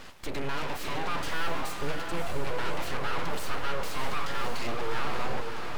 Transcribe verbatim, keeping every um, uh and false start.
Die Gemeinde Feldatal ist Mitglied im Gemeindeverband im Verband Feldatal-Triangelare.